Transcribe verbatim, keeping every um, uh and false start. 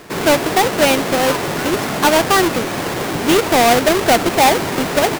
tropical rainforests in our country. We call them tropical because